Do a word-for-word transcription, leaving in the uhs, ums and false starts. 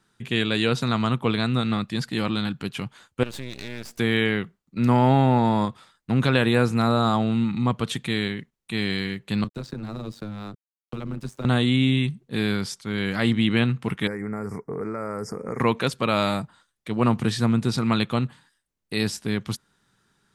que la llevas en la mano colgando, no, tienes que llevarla en el pecho. Pero sí, este, no, nunca le harías nada a un mapache que, que, que no te hace nada, o sea, solamente están ahí, este, ahí viven, porque hay unas ro- las rocas para, que bueno, precisamente es el malecón, este, pues